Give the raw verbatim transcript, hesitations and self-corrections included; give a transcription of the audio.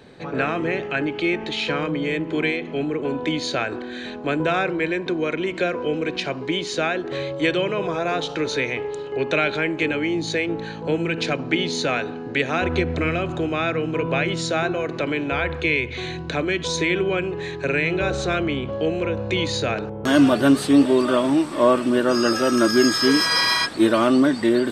नाम है अनिकेत श्याम येनपुरे, उम्र उनतीस साल। मंदार मिलिंद वर्लीकर, उम्र छब्बीस साल। ये दोनों महाराष्ट्र से हैं। उत्तराखंड के नवीन सिंह, उम्र छब्बीस साल। बिहार के प्रणव कुमार, उम्र बाईस साल और तमिलनाडु के थमिज सेल्वन रेंगासामी, उम्र तीस साल। मैं मदन सिंह बोल रहा हूँ और मेरा लड़का नवीन सिंह ईरान में डेढ़